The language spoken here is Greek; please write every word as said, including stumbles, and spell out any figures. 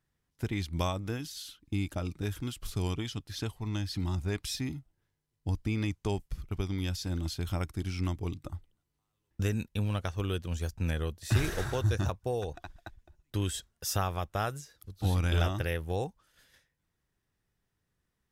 τρεις μπάντες ή καλλιτέχνες που θεωρείς ότι σε έχουν σημαδέψει, ότι είναι οι top, ρε παιδί μου, για σένα, σε χαρακτηρίζουν απόλυτα? Δεν ήμουν καθόλου έτοιμος για αυτήν την ερώτηση, οπότε θα πω τους Savatage, τους λατρεύω.